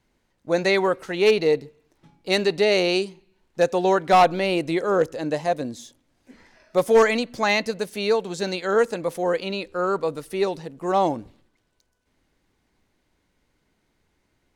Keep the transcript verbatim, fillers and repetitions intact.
when they were created in the day that the Lord God made the earth and the heavens. Before any plant of the field was in the earth, and before any herb of the field had grown.